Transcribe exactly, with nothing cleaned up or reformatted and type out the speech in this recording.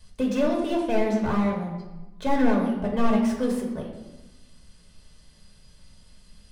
They deal with the affairs of Ireland, generally but not exclusively.